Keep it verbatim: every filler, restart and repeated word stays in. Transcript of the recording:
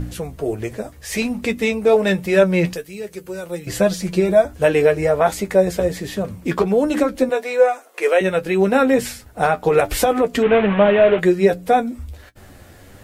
son públicas, sin que tenga una entidad administrativa que pueda revisar siquiera la legalidad básica de esa decisión. Y como única alternativa, que vayan a tribunales, a colapsar los tribunales más allá de lo que hoy día están,